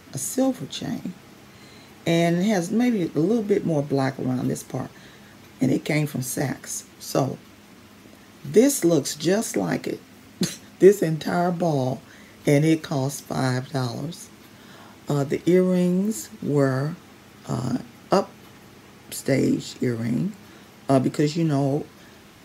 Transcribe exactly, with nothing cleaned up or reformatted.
a silver chain. And it has maybe a little bit more black around this part. And it came from Saks. So this looks just like it. This entire ball. And it cost five dollars. Uh, the earrings were uh, upstage earring. Uh, because, you know,